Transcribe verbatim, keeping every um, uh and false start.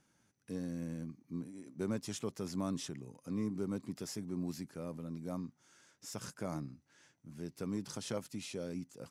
באמת יש לו את הזמן שלו. אני באמת מתעסק במוזיקה, אבל אני גם שחקן, ותמיד חשבתי